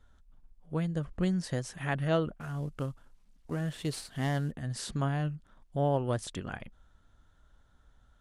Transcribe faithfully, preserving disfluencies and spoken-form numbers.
When the princess had held out a gracious hand and smiled, all was delight.